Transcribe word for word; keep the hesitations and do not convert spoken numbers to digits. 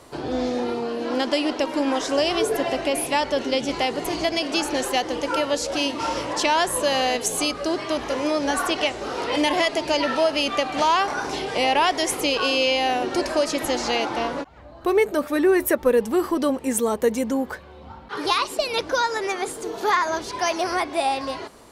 Надають таку можливість, це таке свято для дітей, бо це для них дійсно свято, такий важкий час, всі тут, тут ну, настільки енергетика любові і тепла, і радості, і тут хочеться жити. Помітно хвилюється перед виходом і Злата Дідук. Я ще ніколи не виступала в школі моделі.